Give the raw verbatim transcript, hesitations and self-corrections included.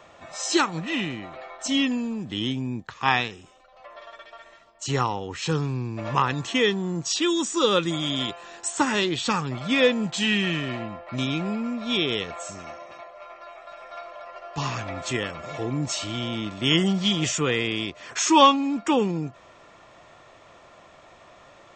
向日金鳞开。角声满天秋色里，塞上胭脂凝夜子。半卷红旗连一水，霜重